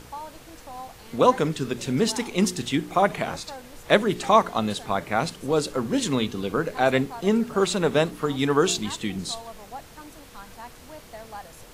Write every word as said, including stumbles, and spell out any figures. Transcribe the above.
Welcome to the Thomistic Institute podcast. Every talk on this podcast was originally delivered at an in-person event for university students.